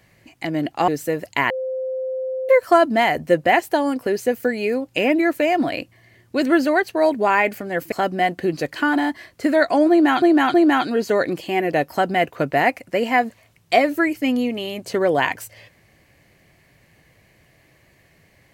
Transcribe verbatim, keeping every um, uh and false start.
am an all-inclusive at Club Med, the best all-inclusive for you and your family. With resorts worldwide, from their Club Med Punta Cana to their only mountain, mountain, mountain resort in Canada, Club Med Quebec, they have everything you need to relax.